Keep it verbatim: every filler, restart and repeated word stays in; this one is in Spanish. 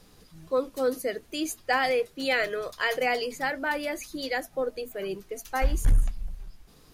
con concertista de piano al realizar varias giras por diferentes países.